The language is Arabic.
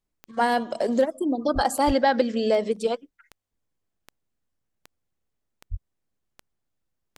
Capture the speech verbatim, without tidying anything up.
ما ب- دلوقتي الموضوع بقى سهل بقى بالفيديوهات.